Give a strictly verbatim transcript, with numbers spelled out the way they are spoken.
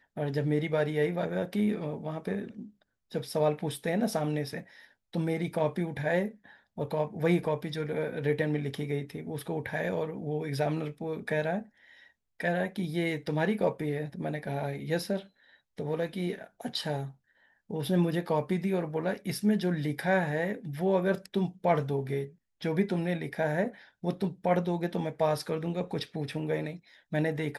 और जब मेरी बारी आई वाइवा की, वहां पे जब सवाल पूछते हैं ना सामने से, तो मेरी कॉपी उठाए, और कॉप वही कॉपी जो रिटर्न में लिखी गई थी वो उसको उठाए, और वो एग्जामिनर कह रहा है कह रहा है कि ये तुम्हारी कॉपी है। तो मैंने कहा यस सर। तो बोला कि अच्छा। उसने मुझे कॉपी दी और बोला इसमें जो लिखा है वो अगर तुम पढ़ दोगे, जो भी तुमने लिखा है वो तुम पढ़ दोगे तो मैं पास कर दूंगा, कुछ पूछूंगा ही नहीं। मैंने देखा